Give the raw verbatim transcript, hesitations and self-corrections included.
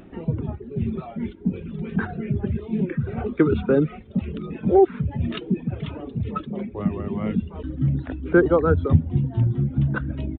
Give it a spin. Oof. Whoa, whoa, whoa. See what you got there, son?